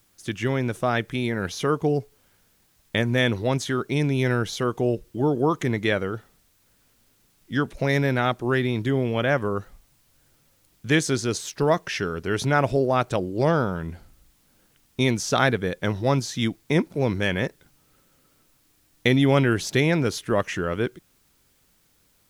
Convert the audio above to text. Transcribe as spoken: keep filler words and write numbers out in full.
is to join the five P Inner Circle. And then once you're in the inner circle, we're working together. You're planning, operating, doing whatever. This is a structure. There's not a whole lot to learn inside of it. And once you implement it and you understand the structure of it,